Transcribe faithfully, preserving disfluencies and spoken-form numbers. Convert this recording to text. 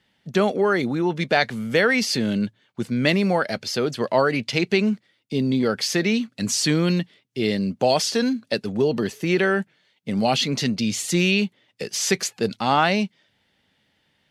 Don't worry, we will be back very soon with many more episodes. We're already taping in New York City and soon in Boston at the Wilbur Theater, in Washington, D C at sixth and I,